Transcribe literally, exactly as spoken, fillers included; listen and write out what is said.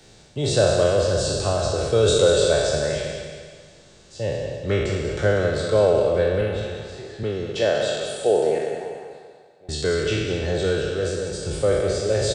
New South Wales has surpassed the first dose vaccination, ten, meeting the Premier's goal of administering six million jabs before the end. Miz Berejiklian has urged residents to focus less